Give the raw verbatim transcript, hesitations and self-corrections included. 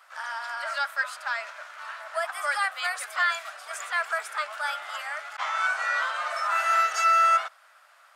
Uh, this is our first time. What? This is our first time. This is our first time playing here.